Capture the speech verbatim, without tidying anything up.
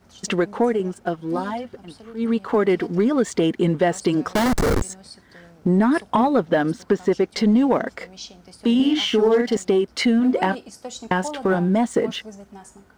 recordings of live and pre-recorded real estate investing classes, not all of them specific to Newark. Be sure to stay tuned and ask for a message